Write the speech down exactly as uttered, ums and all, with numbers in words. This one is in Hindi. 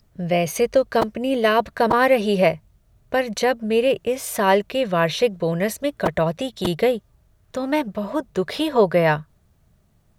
वैसे तो कंपनी लाभ कमा रही है, पर जब मेरे इस साल के वार्षिक बोनस में कटौती की गई, तो मैं बहुत दुखी हो गया।